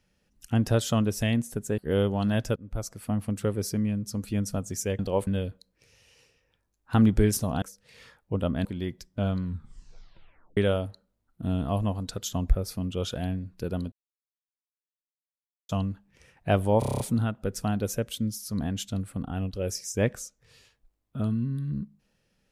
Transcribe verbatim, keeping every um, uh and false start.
Ein Touchdown der Saints tatsächlich. Äh, Warnett hat einen Pass gefangen von Trevor Siemian zum vierundzwanzig Sekunden drauf. Ne, haben die Bills noch eins und am Ende gelegt. Ähm, wieder äh, auch noch ein Touchdown-Pass von Josh Allen, der damit schon erworfen hat bei zwei Interceptions zum Endstand von einunddreißig sechs. Ähm,